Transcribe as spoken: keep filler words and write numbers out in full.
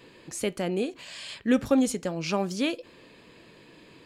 cette année. Le premier, c'était en janvier.